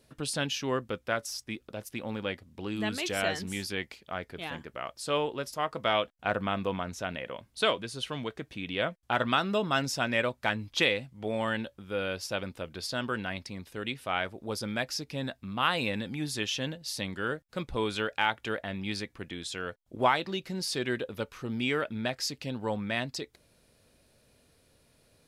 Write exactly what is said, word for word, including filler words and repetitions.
percent sure, but that's the that's the only like blues jazz sense. music I could yeah. think about. So let's talk about Armando Manzanero. So this is from Wikipedia. Armando Manzanero Canché, born the seventh of December nineteen thirty-five, was a Mexican Mayan musician, singer, composer, actor, and music producer, widely considered the premier Mexican romantic